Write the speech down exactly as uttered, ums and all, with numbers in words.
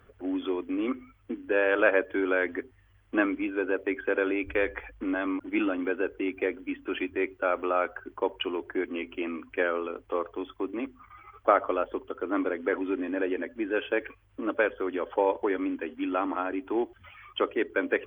húzódni, de lehetőleg nem vízvezetékszerelékek, nem villanyvezetékek, biztosítéktáblák, kapcsolók környékén kell tartózkodni. Fák alá szoktak az emberek behúzódni, ne legyenek vizesek. Na persze, hogy a fa olyan, mint egy villámhárító, csak éppen technikai